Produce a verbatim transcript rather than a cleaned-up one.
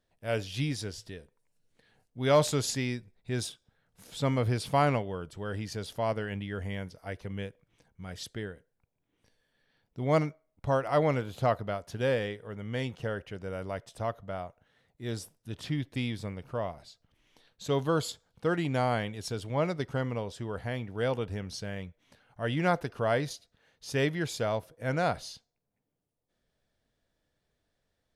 as Jesus did. We also see his some of his final words where he says, Father, into your hands I commit my spirit. The one part I wanted to talk about today, or the main character that I'd like to talk about, is the two thieves on the cross. So verse thirty-nine, it says, one of the criminals who were hanged railed at him, saying, are you not the Christ? Save yourself and us.